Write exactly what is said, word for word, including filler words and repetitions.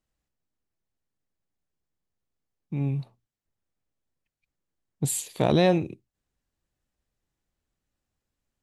مم. بس فعليا